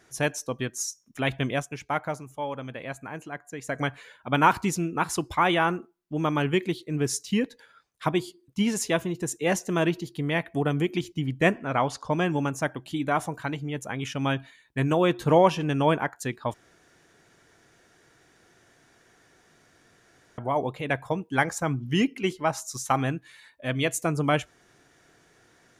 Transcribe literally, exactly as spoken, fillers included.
setzt, ob jetzt vielleicht mit dem ersten Sparkassenfonds oder mit der ersten Einzelaktie, ich sag mal, aber nach diesen, nach so ein paar Jahren, wo man mal wirklich investiert, habe ich dieses Jahr, finde ich, das erste Mal richtig gemerkt, wo dann wirklich Dividenden rauskommen, wo man sagt, okay, davon kann ich mir jetzt eigentlich schon mal eine neue Tranche, eine neue Aktie kaufen. Wow, okay, da kommt langsam wirklich was zusammen. Ähm, jetzt dann zum Beispiel